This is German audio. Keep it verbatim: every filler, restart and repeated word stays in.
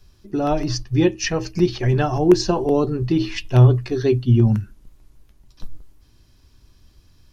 Puebla ist wirtschaftlich eine außerordentlich starke Region.